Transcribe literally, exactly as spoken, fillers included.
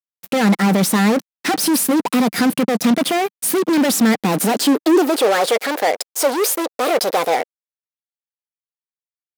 on either side, helps you sleep at a comfortable temperature. Sleep Number smart beds let you individualize your comfort, so you sleep better together.